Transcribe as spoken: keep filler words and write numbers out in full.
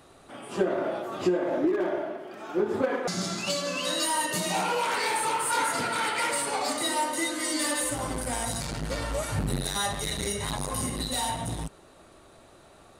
Check, check, yeah. Respect. I did it, I did that.